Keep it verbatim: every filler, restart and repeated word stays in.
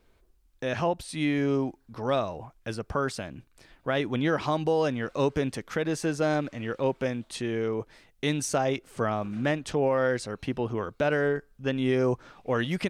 It helps you grow as a person, right? When you're humble and you're open to criticism and you're open to insight from mentors or people who are better than you, or you can